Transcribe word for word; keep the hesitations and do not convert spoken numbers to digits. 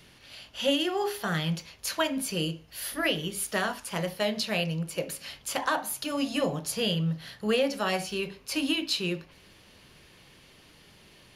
Here you will find twenty free staff telephone training tips to upskill your team. We advise you to YouTube